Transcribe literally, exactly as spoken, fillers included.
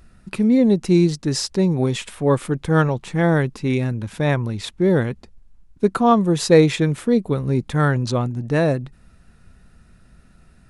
Communities distinguished for fraternal charity and the family spirit, the conversation frequently turns on the dead.